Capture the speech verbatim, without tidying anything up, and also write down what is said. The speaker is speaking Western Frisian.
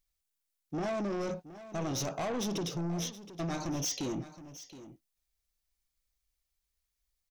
Moarnoar halen se alles út it hûs en makken it skjin.